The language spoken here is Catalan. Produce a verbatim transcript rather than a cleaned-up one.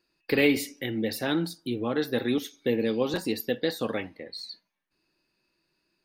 Creix en vessants i vores de rius pedregoses i estepes sorrenques.